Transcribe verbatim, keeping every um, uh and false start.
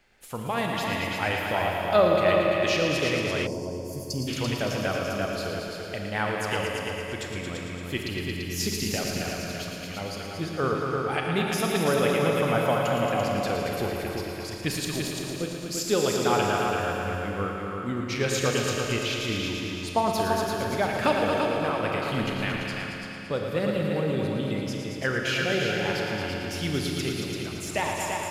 From my understanding, I thought, oh, okay, the show's getting like fifteen to twenty thousand dollars an episode, and now it's getting between like fifty and sixty thousand dollars or something. And I was like, this, or, or maybe something where like it went from I thought twenty thousand to like forty thousand. I was like, this is cool, but still like not enough there. We were we were just starting to pitch to sponsors, and we got a couple, not like a huge amount. But then in one of those meetings, Eric Schneider asked me, because he was taking on stats.